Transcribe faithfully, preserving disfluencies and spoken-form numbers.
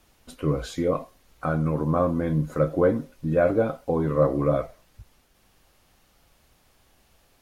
Menstruació anormalment freqüent, llarga o irregular.